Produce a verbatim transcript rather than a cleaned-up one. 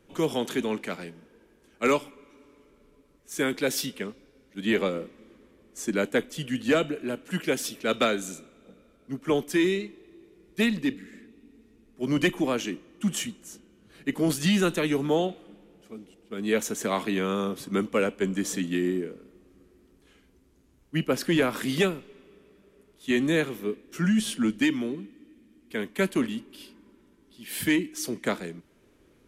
encore rentrer dans le carême. Alors, c'est un classique, hein. Je veux dire, euh, c'est la tactique du diable la plus classique, la base. Nous planter dès le début, pour nous décourager, tout de suite. Et qu'on se dise intérieurement, de toute manière, ça sert à rien, c'est même pas la peine d'essayer. Oui, parce qu'il n'y a rien qui énerve plus le démon qu'un catholique qui fait son carême.